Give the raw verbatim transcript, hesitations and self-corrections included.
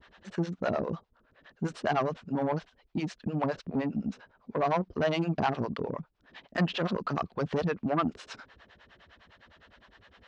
This is though the south, north, east, and west winds were all playing battledore and shuttlecock with it at once.